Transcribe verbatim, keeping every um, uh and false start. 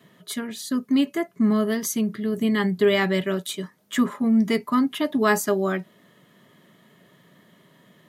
Submitted models including Andrea Verrocchio, to whom the contract was awarded.